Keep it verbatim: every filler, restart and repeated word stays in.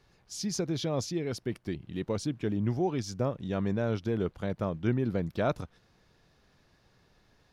Si cet échéancier est respecté, il est possible que les nouveaux résidents y emménagent dès le printemps deux mille vingt-quatre.